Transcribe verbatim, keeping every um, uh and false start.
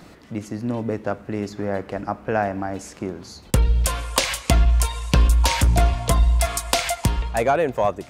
this is no better place where I can apply my skills. I got involved